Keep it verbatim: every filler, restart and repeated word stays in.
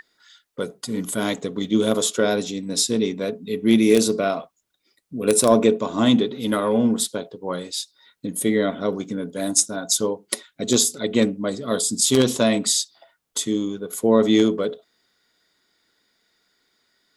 but in fact that we do have a strategy in the city that it really is about, well, let's all get behind it in our own respective ways and figure out how we can advance that. So I just, again, my our sincere thanks to the four of you, but